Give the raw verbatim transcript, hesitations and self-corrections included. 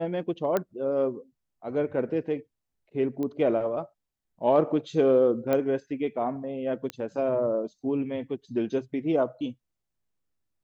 में कुछ और अगर करते थे खेल कूद के अलावा, और कुछ घर गृहस्थी के काम में या कुछ ऐसा, स्कूल में कुछ दिलचस्पी थी आपकी?